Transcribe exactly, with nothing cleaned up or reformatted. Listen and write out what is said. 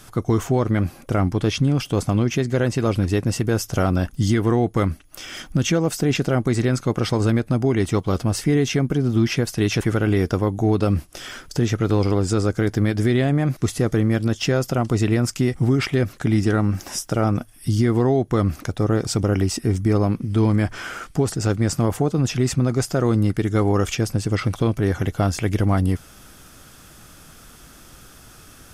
В какой форме? Трамп уточнил, что основную часть гарантий должны взять на себя страны Европы. Начало встречи Трампа и Зеленского прошло в заметно более теплой атмосфере, чем предыдущая встреча в феврале этого года. Встреча продолжилась за закрытыми дверями. Спустя примерно час Трамп и Зеленский вышли к лидерам стран Европы, которые собрались в Белом доме. После совместного фото начались многосторонние переговоры. В частности, в Вашингтон приехали канцлер Германии